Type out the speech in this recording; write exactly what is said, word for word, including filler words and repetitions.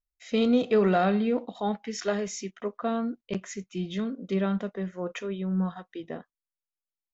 Fine Eŭlalio rompis la reciprokan ekscitiĝon, diranta per voĉo iom malrapida: